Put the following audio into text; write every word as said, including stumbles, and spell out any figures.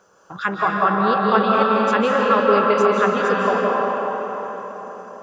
สำคัญก่อนตอนนี้ตอนนี้อันนี้เราเอาตัวเองเป็นสำคัญที่สุดก่อน